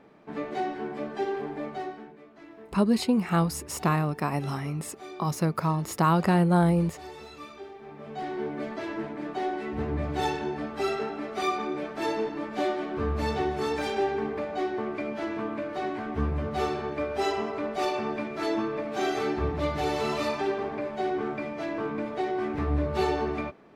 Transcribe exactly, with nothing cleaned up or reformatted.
Publishing House Style Guidelines, also called Style Guidelines,